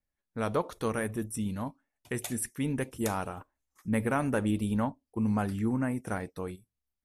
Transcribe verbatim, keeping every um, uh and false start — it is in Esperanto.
La doktoredzino estis kvindekjara, negranda virino kun maljunaj trajtoj.